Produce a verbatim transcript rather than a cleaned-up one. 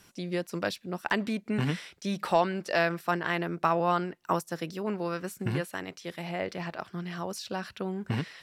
die wir zum Beispiel noch anbieten, mhm. die kommt ähm, von einem Bauern aus der Region, wo wir wissen, mhm. wie er seine Tiere hält. Er hat auch noch eine Hausschlachtung. Mhm.